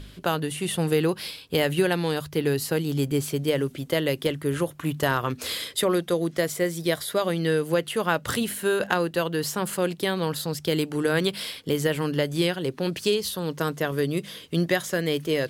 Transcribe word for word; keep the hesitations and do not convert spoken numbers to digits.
par-dessus son vélo et a violemment heurté le sol. Il est décédé à l'hôpital quelques jours plus tard. Sur l'autoroute A seize, hier soir, une voiture a pris feu à hauteur de Saint-Folquin dans le sens Calais-Boulogne. Les agents de l'A D I R, les pompiers sont intervenus. Une personne a été